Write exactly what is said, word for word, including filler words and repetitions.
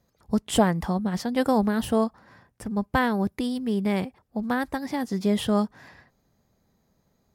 我转头马上就跟我妈说，怎么办？我第一名耶！我妈当下直接说，